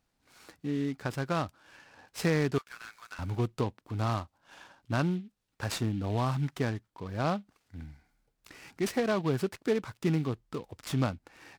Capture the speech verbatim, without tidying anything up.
이 가사가 새해에도 변한 건 아무것도 없구나. 난 다시 너와 함께 할 거야. 음. 새해라고 해서 특별히 바뀌는 것도 없지만